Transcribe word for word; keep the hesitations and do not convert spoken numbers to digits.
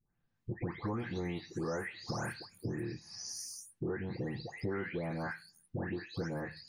The component name for the large plant is Rhododendron hiragana, English pronounced